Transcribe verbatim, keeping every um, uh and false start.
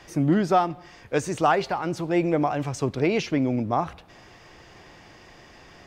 Es ist mühsam, es ist leichter anzuregen, wenn man einfach so Drehschwingungen macht.